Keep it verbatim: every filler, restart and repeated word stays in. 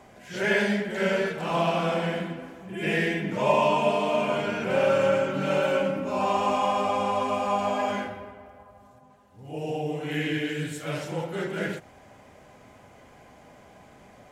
Schenket ein den goldenen Wein. Wo ist der Schmuckgedächt?